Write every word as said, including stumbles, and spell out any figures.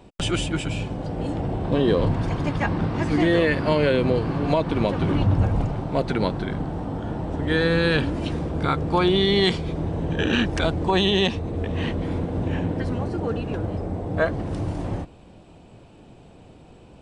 よしよしよしよし。いいよ。来た来た来た。すげえ。あ、いやいや、もう待ってる待ってる。待ってる待ってる。すげえ。かっこいい。かっこいい。私もうすぐ降りるよね。え？